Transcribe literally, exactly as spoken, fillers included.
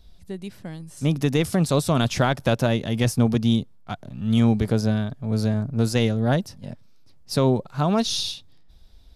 the difference. Make the difference also on a track that I, I guess nobody uh, knew because uh, it was a uh, Losail, right? Yeah. So how much